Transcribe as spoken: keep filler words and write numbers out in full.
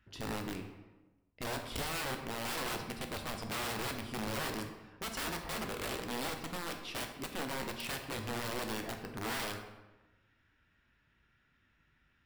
opportunity. And I can, well, I realize we take responsibility and humility. Let's have a part of it, right? I mean, if you're like check, if you're willing to check your humility at the door,